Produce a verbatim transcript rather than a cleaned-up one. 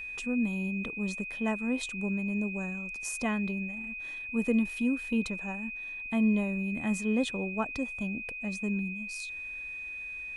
remained was the cleverest woman in the world, standing there within a few feet of her and knowing as little what to think as the meanest.